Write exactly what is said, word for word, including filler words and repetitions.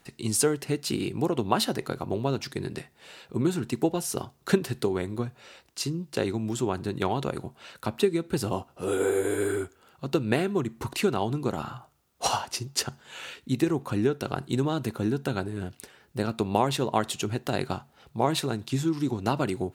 인서트 했지. 뭐라도 마셔야 될까? 목 맞아 죽겠는데. 음료수를 띡 뽑았어. 근데 또 웬 거야? 진짜 이건 무슨 완전 영화도 아니고 갑자기 옆에서 으으으 어떤 매물이 푹 튀어나오는 거라. 와 진짜 이대로 걸렸다간 이놈한테 걸렸다가는 내가 또 마셜 아트 좀 했다 애가. 마셜한 기술이고 나발이고